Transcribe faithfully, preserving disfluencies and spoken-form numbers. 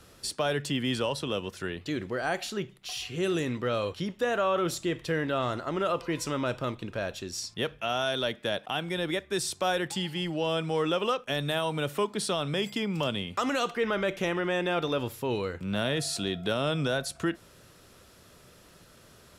Spider T V is also level three. Dude, we're actually chilling, bro. Keep that auto skip turned on. I'm gonna upgrade some of my pumpkin patches. Yep, I like that. I'm gonna get this Spider T V one more level up, and now I'm gonna focus on making money. I'm gonna upgrade my mech cameraman now to level four. Nicely done. That's pretty...